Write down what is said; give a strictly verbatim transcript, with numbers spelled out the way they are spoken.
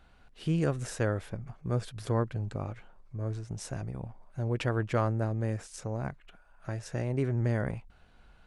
He of the seraphim, most absorbed in God, Moses and Samuel, and whichever John thou mayest select, I say, and even Mary,